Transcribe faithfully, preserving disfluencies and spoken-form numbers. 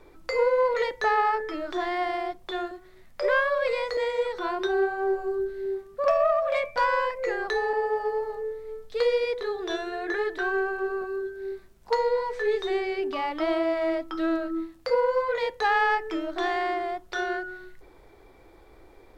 Pour les pâquerettes, lauriers et rameaux, pour les pâquereaux qui tournent le dos, confits et galettes, pour les pâquerettes.